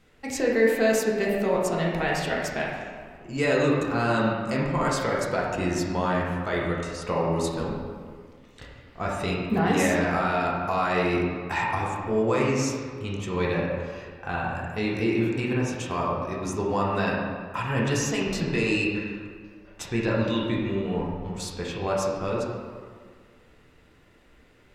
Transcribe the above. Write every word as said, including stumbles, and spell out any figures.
I'd like to go first with their thoughts on Empire Strikes Back. Yeah, look, um, Empire Strikes Back is my favourite Star Wars film. I think, nice. yeah, uh, I, I've always enjoyed it. Uh, even as a child, it was the one that, I don't know, just seemed to be, to be that little bit more, more special, I suppose.